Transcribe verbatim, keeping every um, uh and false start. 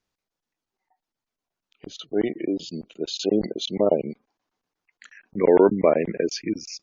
His way isn't the same as mine, nor mine as his.